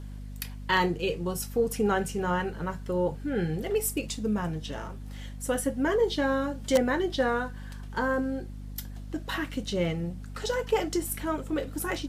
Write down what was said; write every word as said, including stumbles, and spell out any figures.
and it was fourteen ninety-nine, and I thought, hmm, let me speak to the manager. So I said, manager, dear manager, um, the packaging, could I get a discount from it, because I actually